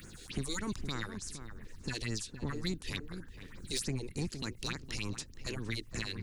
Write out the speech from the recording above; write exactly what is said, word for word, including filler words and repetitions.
You wrote on papyrus, that is, on reed paper, using an ink like black paint and a reed pen.